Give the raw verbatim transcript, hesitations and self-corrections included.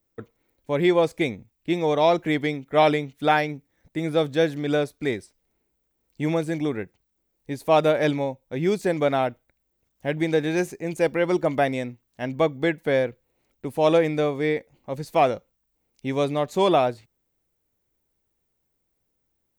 for he was king, king over all creeping, crawling, flying things of Judge Miller's place, humans included. His father, Elmo, a huge Saint Bernard, had been the judge's inseparable companion, and Buck bid fair to follow in the way of his father. He was not so large.